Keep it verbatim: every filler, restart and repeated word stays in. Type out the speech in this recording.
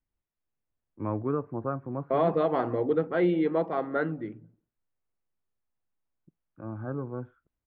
موجودة في مطاعم في مصر اه دي؟ طبعا موجودة في اي مطعم مندي. اه حلو فشخ.